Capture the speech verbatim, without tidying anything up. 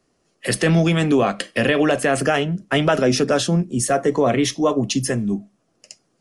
Heste-mugimenduak erregulatzeaz gain, hainbat gaixotasun izateko arriskua gutxitzen du.